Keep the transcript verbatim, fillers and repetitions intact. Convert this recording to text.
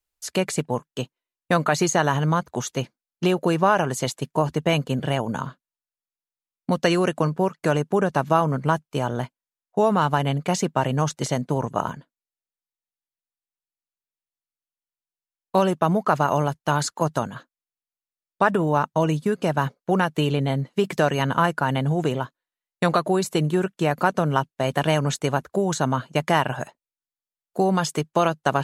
Keksipurkki, jonka sisällä hän matkusti, liukui vaarallisesti kohti penkin reunaa. Mutta juuri kun purkki oli pudota vaunun lattialle, huomaavainen käsipari nosti sen turvaan. Olipa mukava olla taas kotona. Padua oli jykevä, punatiilinen, Victorian aikainen huvila, jonka kuistin jyrkkiä katonlappeita reunustivat kuusama ja kärhö. Kuumasti porottava